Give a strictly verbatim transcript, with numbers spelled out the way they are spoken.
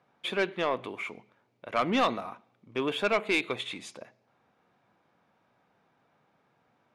średnio od uszu. Ramiona były szerokie i kościste.